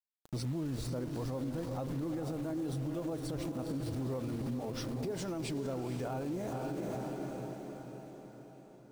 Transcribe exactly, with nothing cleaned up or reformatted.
zburzyć stary porządek, a drugie zadanie zbudować coś na tym zburzonym morzu. Pierwsze nam się udało idealnie,